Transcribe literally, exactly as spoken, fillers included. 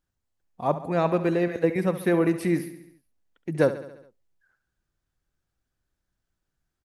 आपको यहाँ पे मिले मिलेगी सबसे बड़ी चीज, इज्जत।